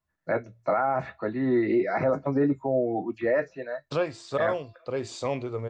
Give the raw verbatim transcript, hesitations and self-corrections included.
né, do tráfico ali, a relação dele com o Jesse, né? Traição, traição dele também.